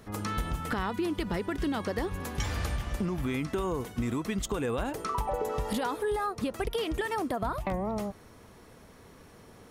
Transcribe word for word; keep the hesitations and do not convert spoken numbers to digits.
కావ్య అంటే భయపడుతున్నావు కదా? నువ్వేంటో నిరూపించుకోలేవా? రాహుల్లా ఎప్పటికీ ఇంట్లోనే ఉంటావా?